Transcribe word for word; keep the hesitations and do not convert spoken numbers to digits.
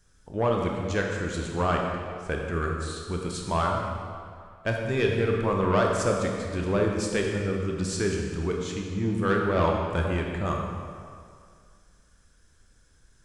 One of the conjectures is right, said Durrance, with a smile. Ethne had hit upon the right subject to delay the statement of the decision to which he knew very well that he had come.